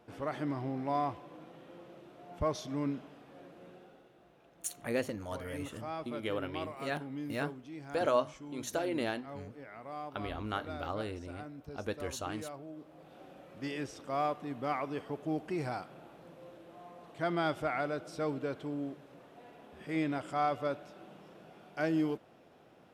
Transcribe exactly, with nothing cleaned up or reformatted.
رحمه الله. فصل. I guess in moderation. You can get what I mean. Yeah, yeah. Pero, yung style na yan, I mean, I'm not invalidating it. I bet there are signs. بإسقاط بعض حقوقها كما فعلت سودة حين خافت أن